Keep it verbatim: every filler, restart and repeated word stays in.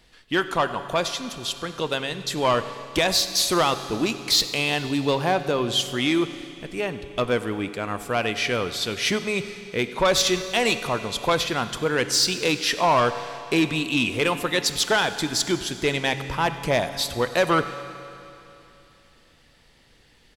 Your Cardinal questions, we'll sprinkle them into our guests throughout the weeks, and we will have those for you at the end of every week on our Friday shows. So shoot me a question, any Cardinals question, on Twitter at C H R A B E. Hey, don't forget, subscribe to the Scoops with Danny Mac podcast, wherever